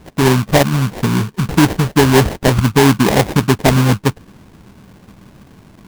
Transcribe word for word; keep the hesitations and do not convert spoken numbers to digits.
during pregnancy increases the risk of the baby also becoming a